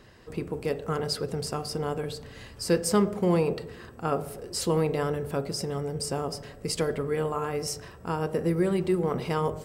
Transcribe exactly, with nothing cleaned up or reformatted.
People get honest with themselves and others. So at some point of slowing down and focusing on themselves, they start to realize uh, that they really do want health.